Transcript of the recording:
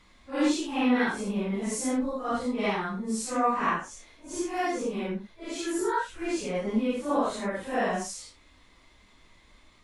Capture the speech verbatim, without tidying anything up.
When she came out to him in her simple cotton gown and straw hat, it occurred to him that she was much prettier than he had thought her at first.